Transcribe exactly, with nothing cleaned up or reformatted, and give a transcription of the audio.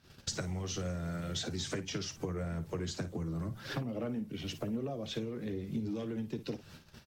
Estamos uh, satisfechos por, uh, por este acuerdo, ¿no? Una gran empresa española va a ser eh, indudablemente